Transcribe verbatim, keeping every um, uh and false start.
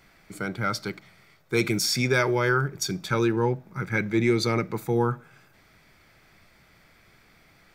fantastic. They can see that wire. It's IntelliRope. I've had videos on it before.